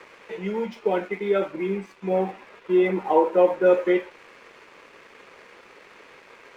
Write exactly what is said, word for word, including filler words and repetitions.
A huge quantity of green smoke came out of the pit.